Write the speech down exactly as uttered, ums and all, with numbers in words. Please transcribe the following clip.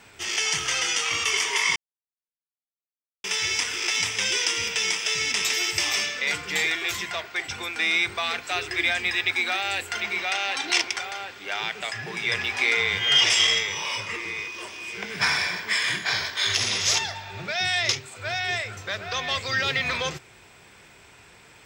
jail నుంచి తప్పించుకుంది బార్కాస్ బిర్యానీ దీనికి కాదు దీనికి కాదు యాట కొయ్యనికే పెద్దమ్మ గుళ్ళో నిన్ను